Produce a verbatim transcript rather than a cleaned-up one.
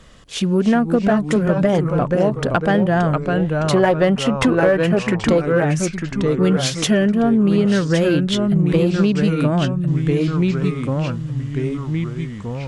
She would not go back to her bed, but walked up and down, till I ventured to urge her to take rest, when she turned on me in a rage, and bade me be gone.